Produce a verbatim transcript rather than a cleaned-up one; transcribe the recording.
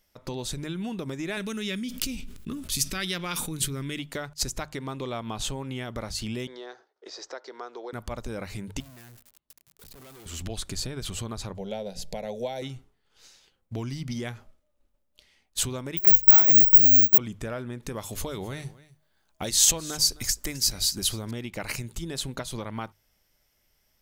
a todos en el mundo. Me dirán, bueno, ¿y a mí qué? ¿No? Si está allá abajo en Sudamérica, se está quemando la Amazonia brasileña, se está quemando buena parte de Argentina. Estoy hablando de sus bosques, ¿eh? De sus zonas arboladas. Paraguay, Bolivia. Sudamérica está en este momento literalmente bajo fuego, ¿eh? Hay zonas extensas de Sudamérica. Argentina es un caso dramático.